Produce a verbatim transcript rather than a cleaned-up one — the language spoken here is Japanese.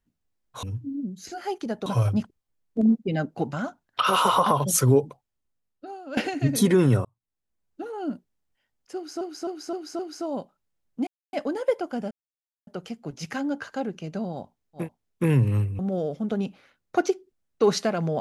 はうん、崇拝期だと、はい。にっていうのは、こう、場はははは、すごっ。うん。できるんや。うん。そうそうそうそうそうそう。ね、お鍋とかだと結構時間がかかるけど、うん、うん、うん。もう本当にポチッと押したらもう